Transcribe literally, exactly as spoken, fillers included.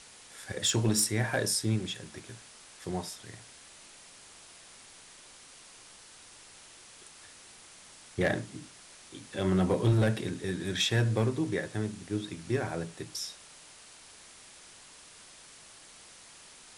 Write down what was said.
فشغل السياحة الصيني مش قد كده في مصر يعني. يعني اما انا بقول لك ال- الارشاد برضو بيعتمد بجزء كبير على التبس.